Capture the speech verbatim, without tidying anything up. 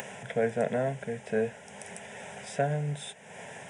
Close that now, go to sounds,